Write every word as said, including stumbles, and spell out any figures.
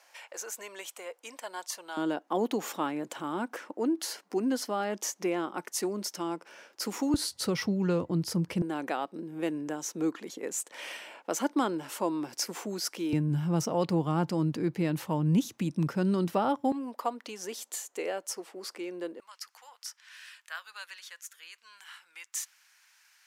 Es ist nämlich der internationale autofreie Tag und bundesweit der Aktionstag zu Fuß, zur Schule und zum Kindergarten, wenn das möglich ist. Was hat man vom Zu-Fuß-Gehen, was Auto, Rad und Ö P N V nicht bieten können? Und warum kommt die Sicht der Zu-Fuß-Gehenden immer zu kurz? Darüber will ich jetzt reden mit